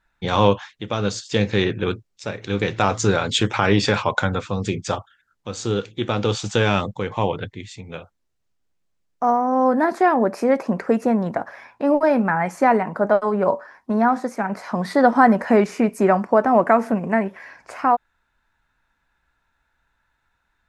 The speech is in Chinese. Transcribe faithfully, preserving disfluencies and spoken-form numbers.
然后一半的时间可以留在留给大自然，去拍一些好看的风景照。我是一般都是这样规划我的旅行的。哦，那这样我其实挺推荐你的，因为马来西亚两个都有。你要是喜欢城市的话，你可以去吉隆坡，但我告诉你，那里超